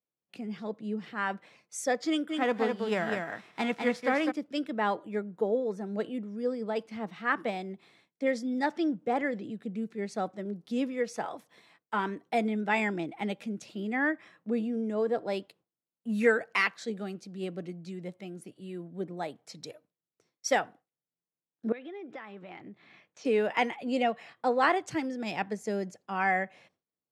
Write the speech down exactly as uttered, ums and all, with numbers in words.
can help you have such an incredible, incredible year. year. And if and you're if starting you're start- to think about your goals and what you'd really like to have happen, there's nothing better that you could do for yourself than give yourself um, an environment and a container where you know that like you're actually going to be able to do the things that you would like to do. So we're going to dive in to, and you know, a lot of times my episodes are